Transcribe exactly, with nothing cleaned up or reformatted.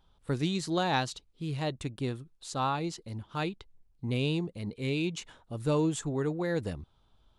For these last he had to give size and height, name and age of those who were to wear them.